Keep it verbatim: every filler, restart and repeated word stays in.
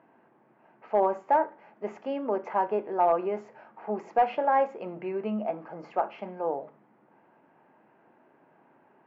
For a start, the scheme will target lawyers who specialize in building and construction law.